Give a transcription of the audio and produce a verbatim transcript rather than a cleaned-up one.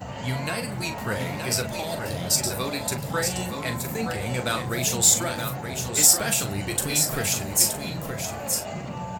United We Pray is a podcast devoted to praying and thinking about racial strife, especially between Christians.